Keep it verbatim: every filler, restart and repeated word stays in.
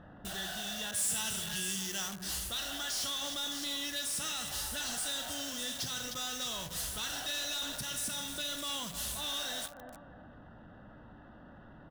زندگی از سر گیرم، بر مشامم میرسد لحظه بوی کربلا، بر دلم ترسم به ما آرزو